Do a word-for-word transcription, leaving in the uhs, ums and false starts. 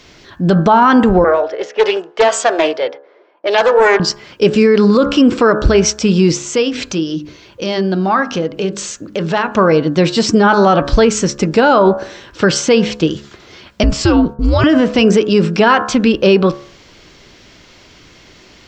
The bond world is getting decimated. In other words, if you're looking for a place to use safety in the market, it's evaporated. There's just not a lot of places to go for safety. And so one of the things that you've got to be able